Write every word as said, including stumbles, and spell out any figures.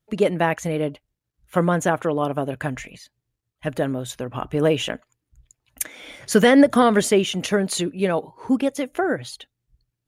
be getting vaccinated for months after a lot of other countries have done most of their population. So then the conversation turns to, you know, who gets it first?